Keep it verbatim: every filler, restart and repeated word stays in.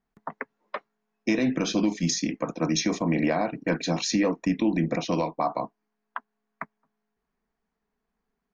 Era impressor d'ofici per tradició familiar i exercia el títol d'impressor del Papa.